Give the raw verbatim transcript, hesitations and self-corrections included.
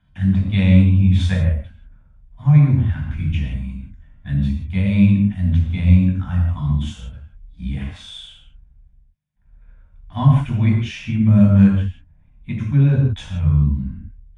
And again he said, "Are you happy, Jane?" And again and again I answered, "Yes." After which he murmured, "It will atone."